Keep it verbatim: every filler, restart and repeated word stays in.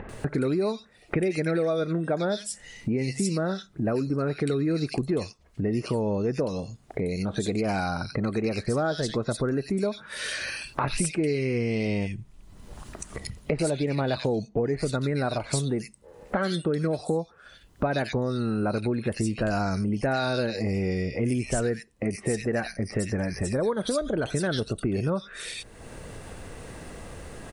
que lo vio, cree que no lo va a ver nunca más, y encima, la última vez que lo vio, discutió. Le dijo de todo, que no se quería, que no quería que se vaya y cosas por el estilo. Así que eso la tiene mala Hope. Por eso también la razón de tanto enojo para con la República Cívica Militar, eh, Elizabeth, etcétera, etcétera, etcétera. Bueno, se van relacionando estos pibes, ¿no?